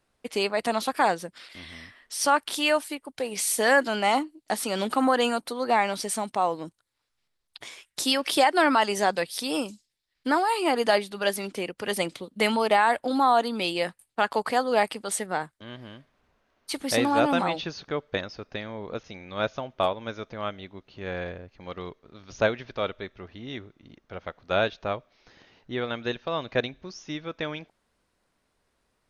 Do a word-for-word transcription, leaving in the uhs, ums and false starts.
vai ter, vai estar na sua casa. Uhum. Só que eu fico pensando, né? Assim, eu nunca morei em outro lugar, não sei São Paulo. Que o que é normalizado aqui não é a realidade do Brasil inteiro. Por exemplo, demorar uma hora e meia para qualquer lugar que você vá. Uhum. Tipo, É isso não é normal. exatamente isso que eu penso. Eu tenho, assim, não é São Paulo, mas eu tenho um amigo que é que morou, saiu de Vitória para ir pro Rio e para faculdade e tal. E eu lembro dele falando que era impossível ter um